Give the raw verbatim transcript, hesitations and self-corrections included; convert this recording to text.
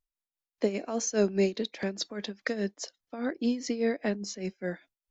They also made transport of goods far easier and safer.